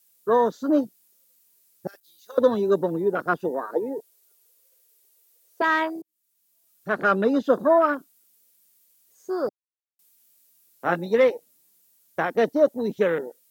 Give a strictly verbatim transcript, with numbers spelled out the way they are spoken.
老师呢，他既晓懂一个朋友的，还说华语。三，他还没说好啊。四，啊，你嘞，大概再过一些儿。